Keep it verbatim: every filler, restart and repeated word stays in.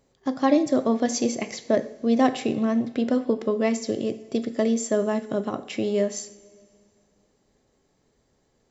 According to overseas experts, without treatment, people who progress to it typically survive about three years.